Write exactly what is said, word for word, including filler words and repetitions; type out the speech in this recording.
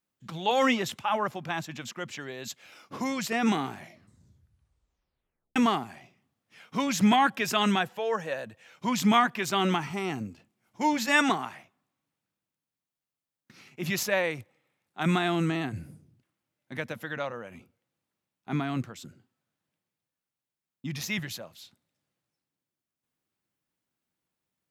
glorious, powerful passage of Scripture is, whose am I? Am I? Whose mark is on my forehead? Whose mark is on my hand? Whose am I? If you say, I'm my own man, I got that figured out already. I'm my own person. You deceive yourselves.